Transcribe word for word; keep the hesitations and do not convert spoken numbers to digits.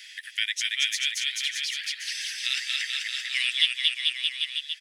Acrobatics, acrobatics, acrobatics, acrobatics.